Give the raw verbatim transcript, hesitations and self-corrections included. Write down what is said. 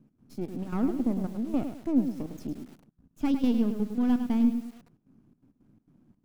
使苗栗的农业更熟悉。菜叶犹如波浪般